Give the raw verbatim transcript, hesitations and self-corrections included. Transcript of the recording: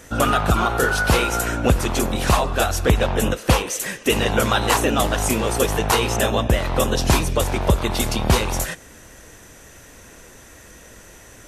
When I caught my first case, went to juvie hall, got sprayed up in the face. Didn't learn my lesson, all I seen was wasted days. Now I'm back on the streets, busting fucking G T As.